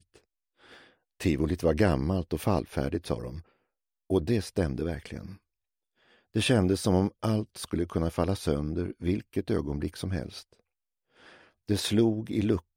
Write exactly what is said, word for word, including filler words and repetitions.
Tivolit var gammalt och fallfärdigt, sa de. Och det stämde verkligen. Det kändes som om allt skulle kunna falla sönder vilket ögonblick som helst. Det slog i luckan